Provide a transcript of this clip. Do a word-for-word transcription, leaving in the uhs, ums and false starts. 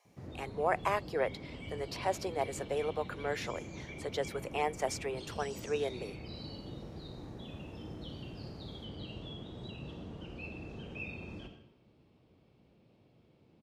and more accurate than the testing that is available commercially, such as with Ancestry and twenty-three and me.